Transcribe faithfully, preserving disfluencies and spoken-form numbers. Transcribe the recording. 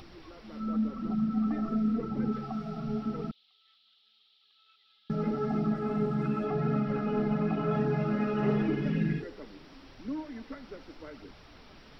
No, you can't justify this.